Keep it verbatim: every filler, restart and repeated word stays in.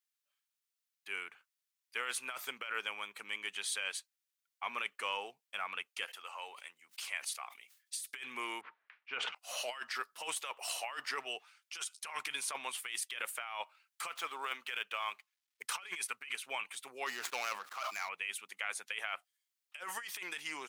Dude, there is nothing better than when Kuminga just says, I'm going to go and I'm going to get to the hoe and you can't stop me. Spin move, just hard dribble, post up, hard dribble, just dunk it in someone's face, get a foul, cut to the rim, get a dunk. The cutting is the biggest one because the Warriors don't ever cut nowadays with the guys that they have. Everything that he was